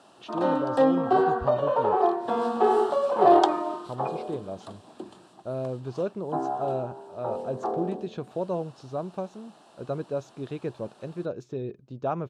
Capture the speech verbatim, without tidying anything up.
stehende Version wurde parodiert. Ja, kann man so stehen lassen. Äh, wir sollten uns äh, äh, als politische Forderung zusammenfassen, äh, damit das geregelt wird. Entweder ist die, die Dame